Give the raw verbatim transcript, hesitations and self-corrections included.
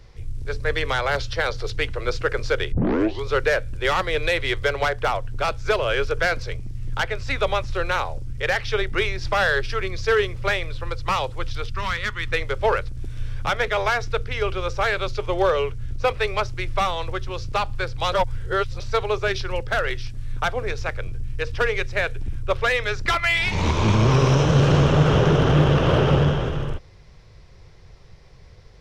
This may be my last chance to speak from this stricken city. Thousands are dead. The Army and Navy have been wiped out. Godzilla is advancing. I can see the monster now. It actually breathes fire, shooting searing flames from its mouth, which destroy everything before it. I make a last appeal to the scientists of the world. Something must be found which will stop this monster. Earth's civilization will perish. I've only a second. It's turning its head. The flame is coming!